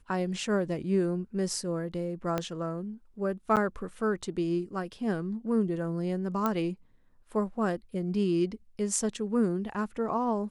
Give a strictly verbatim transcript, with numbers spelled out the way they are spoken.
I am sure that you, Monsieur de Bragelonne, would far prefer to be, like him, wounded only in the body. For what, indeed, is such a wound after all?